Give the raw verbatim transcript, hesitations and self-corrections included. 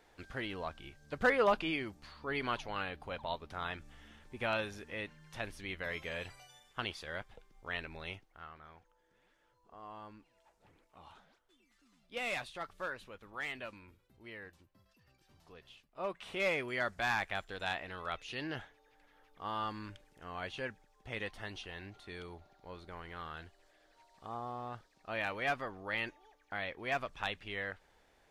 I'm pretty lucky. The pretty lucky you pretty much want to equip all the time, because it tends to be very good. Honey syrup, randomly. I don't know. Um, oh. Yay, I struck first with random, weird glitch. Okay, we are back after that interruption. Um, oh, I should have paid attention to what was going on. Uh, oh yeah, we have a ran- Alright, we have a pipe here.